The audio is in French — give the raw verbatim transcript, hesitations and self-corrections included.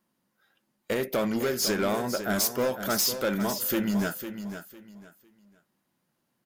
est en Nouvelle-Zélande un sport principalement féminin.